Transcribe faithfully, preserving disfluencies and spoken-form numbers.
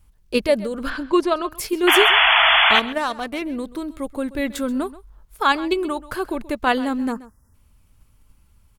এটা দুর্ভাগ্যজনক ছিল যে আমরা আমাদের নতুন প্রকল্পের জন্য ফাণ্ডিং রক্ষা করতে পারলাম না।